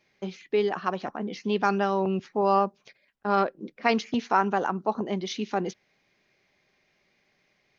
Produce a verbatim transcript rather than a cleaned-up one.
Beispiel habe ich auch eine Schneewanderung vor. Äh, kein Skifahren, weil am Wochenende Skifahren ist